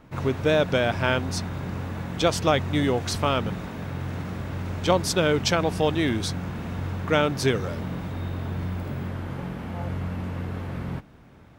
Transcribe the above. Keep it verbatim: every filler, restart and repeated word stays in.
with their bare hands, just like New York's firemen. Jon Snow, Channel four News, Ground Zero.